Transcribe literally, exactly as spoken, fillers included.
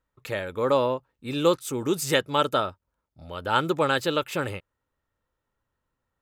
खेळगडो इल्लो चडूच झेत मारता. मदांधपणाचें लक्षण हें.